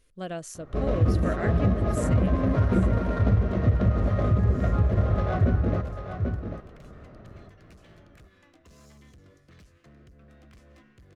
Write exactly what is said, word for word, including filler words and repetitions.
Let us suppose, for argument's sake,